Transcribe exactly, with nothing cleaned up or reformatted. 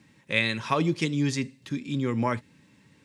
and how you can use it to in your market.